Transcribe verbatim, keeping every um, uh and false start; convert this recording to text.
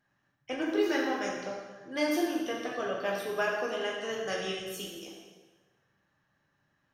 En un primer momento, Nelson intenta colocar su barco delante del navío insignia.